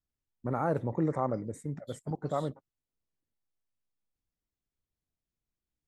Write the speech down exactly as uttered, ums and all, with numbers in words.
ما انا عارف، ما كله اتعمل، بس انت بس انت ممكن تعمل.